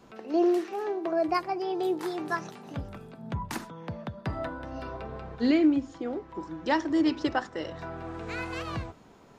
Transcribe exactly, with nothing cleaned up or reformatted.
L'émission pour garder les pieds par terre. L'émission pour garder les pieds par terre.